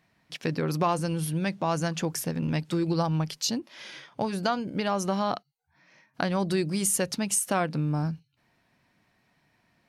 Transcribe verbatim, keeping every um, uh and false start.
ediyoruz. Bazen üzülmek, bazen çok sevinmek, duygulanmak için. O yüzden biraz daha hani o duyguyu hissetmek isterdim ben.